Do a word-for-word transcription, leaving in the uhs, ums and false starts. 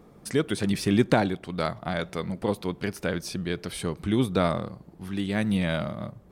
след, то есть они все летали туда, а это, ну, просто вот представить себе это все. Плюс, да, влияние